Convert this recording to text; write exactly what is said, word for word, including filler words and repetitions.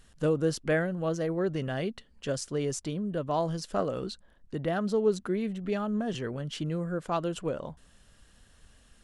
Though this baron was a worthy knight, justly esteemed of all his fellows, the damsel was grieved beyond measure when she knew her father's will.